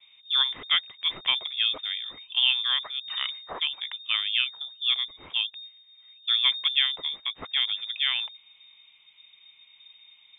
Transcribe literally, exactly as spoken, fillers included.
You're unprotected. This stuff in the other you're longer of the dress. Buildings are young. You're not. You're not, but you're not. You're not.